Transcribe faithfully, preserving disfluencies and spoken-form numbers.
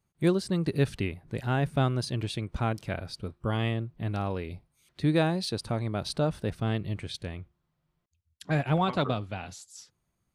You're listening to I F T, the I Found This Interesting podcast with Brian and Ali. Two guys just talking about stuff they find interesting. I, I want to talk about vests.